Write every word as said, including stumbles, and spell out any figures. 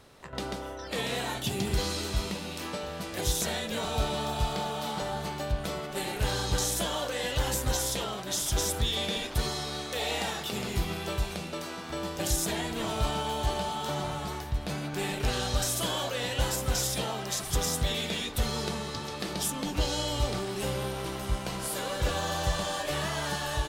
He aquí el Señor derrama sobre las naciones su espíritu. He aquí el Señor derrama sobre las naciones su espíritu. Su gloria, su gloria